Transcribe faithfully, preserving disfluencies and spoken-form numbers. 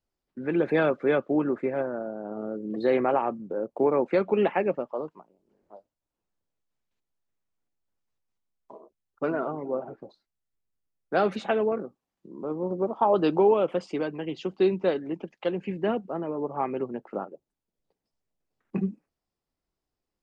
الفيلا فيها فيها بول وفيها زي ملعب كوره وفيها كل حاجه، فخلاص مع يعني. فانا اه بروح افصل. لا مفيش حاجه بره، ب- بروح اقعد جوه افسي بقى دماغي. شفت انت اللي انت بتتكلم فيه في دهب، انا بقى بروح اعمله هناك في العالم.